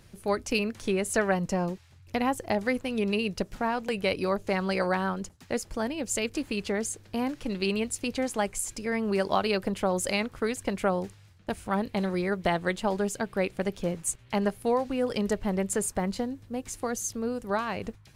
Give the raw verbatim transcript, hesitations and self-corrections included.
fourteen Kia Sorento. It has everything you need to proudly get your family around. There's plenty of safety features and convenience features like steering wheel audio controls and cruise control. The front and rear beverage holders are great for the kids, and the four-wheel independent suspension makes for a smooth ride.